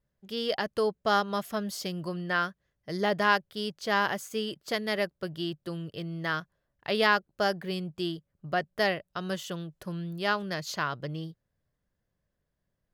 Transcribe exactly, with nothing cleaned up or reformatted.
ꯒꯤ ꯑꯇꯣꯞꯄ ꯃꯐꯝꯁꯤꯡꯒꯨꯝꯅ, ꯂꯗꯥꯈꯀꯤ ꯆꯥ ꯑꯁꯤ ꯆꯠꯅꯔꯛꯄꯒꯤ ꯇꯨꯡ ꯏꯟꯅ ꯑꯌꯥꯛꯄ ꯒ꯭ꯔꯤꯟ ꯇꯤ, ꯕꯠꯇꯔ ꯑꯃꯁꯨꯡ ꯊꯨꯝ ꯌꯥꯎꯅ ꯁꯥꯕꯅꯤ꯫